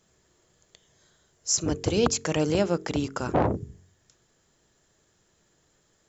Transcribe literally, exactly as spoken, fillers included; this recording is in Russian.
смотреть королева крика